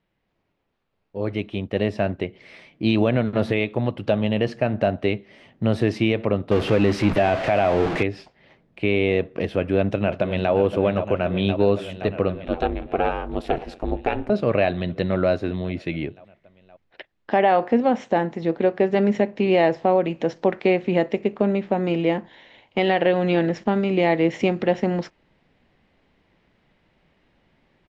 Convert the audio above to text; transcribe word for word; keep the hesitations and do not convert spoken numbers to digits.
Oye, qué interesante. Y bueno, no sé, como tú también eres cantante, no sé si de pronto sueles ir a karaokes, que eso ayuda a entrenar también la voz, o bueno, con amigos, de pronto también para mostrarles cómo cantas, o realmente no lo haces muy seguido. Karaoke es bastante, yo creo que es de mis actividades favoritas porque fíjate que con mi familia, en las reuniones familiares siempre hacemos